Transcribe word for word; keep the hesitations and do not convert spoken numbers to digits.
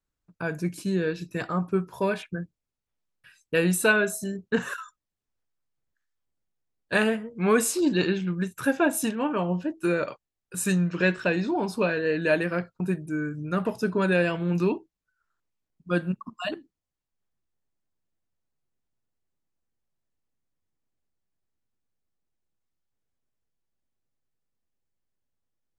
euh, de qui euh, j'étais un peu proche. Mais il y a eu ça aussi. Eh, moi aussi, je l'ai- je l'oublie très facilement, mais en fait, euh, c'est une vraie trahison en soi. Elle, elle est allée raconter de n'importe quoi derrière mon dos. Mode normal.